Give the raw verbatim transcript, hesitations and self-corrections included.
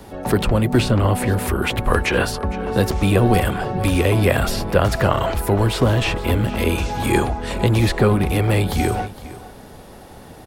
for twenty percent off your first purchase. That's B-O-M-B-A-S dot com forward slash M-A-U and use code M A U.